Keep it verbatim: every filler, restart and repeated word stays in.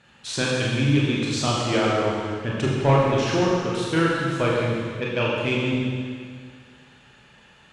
sent immediately to Santiago and took part in the short but spirited fighting at El Caney.